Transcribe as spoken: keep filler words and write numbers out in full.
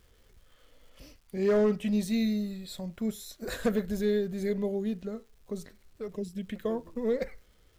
Et en Tunisie, ils sont tous avec des, des hémorroïdes, là, à cause, à cause du piquant. Ouais.